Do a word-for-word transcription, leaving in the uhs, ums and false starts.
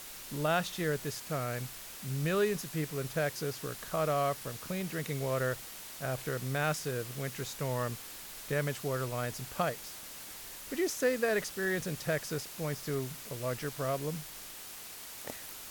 last year at this time, millions of people in Texas were cut off from clean drinking water after a massive winter storm damaged water lines and pipes. Would you say that experience in Texas points to a larger problem?